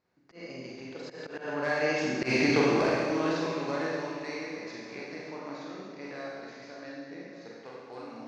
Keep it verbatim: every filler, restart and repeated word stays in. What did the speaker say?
en distintos sectores laborales de distintos lugares. Uno de esos lugares donde el que esta información era precisamente el sector con